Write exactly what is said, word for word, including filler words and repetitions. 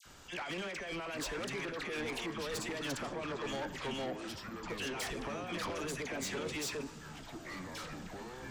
A mí no me cae mal Ancelotti, creo que el equipo este año está jugando como, como la temporada mejor desde que Ancelotti es el